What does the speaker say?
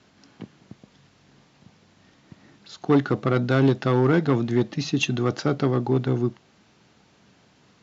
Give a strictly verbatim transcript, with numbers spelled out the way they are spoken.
Сколько продали таурегов две тысячи двадцатого года выпуска?